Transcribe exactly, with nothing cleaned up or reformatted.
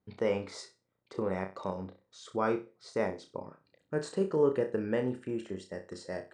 thanks to an app called Swipe Status Bar. Let's take a look at the many features that this app